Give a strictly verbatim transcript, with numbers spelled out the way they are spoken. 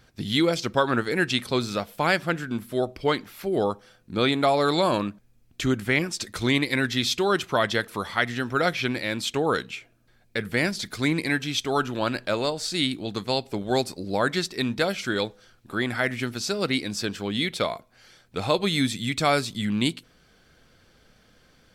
The U S Department of Energy closes a five hundred four point four million dollars loan to Advanced Clean Energy Storage Project for hydrogen production and storage. Advanced Clean Energy Storage one, L L C, will develop the world's largest industrial green hydrogen facility in central Utah. The hub will use Utah's unique